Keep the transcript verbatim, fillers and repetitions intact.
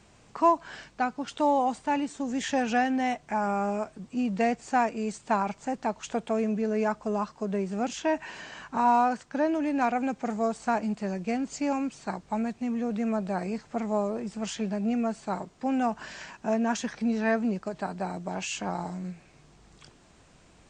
tako što ostali su više žene i deca i starce, tako što to im bilo jako lako da izvrše. Skrenuli naravno prvo sa inteligencijom, sa pametnim ljudima, da ih prvo izvršili nad njima sa puno naših književnika tada baš